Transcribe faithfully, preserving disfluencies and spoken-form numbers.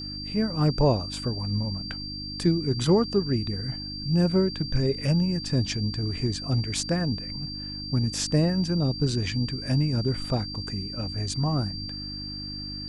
Here I pause for one moment, to exhort the reader never to pay any attention to his understanding when it stands in opposition to any other faculty of his mind.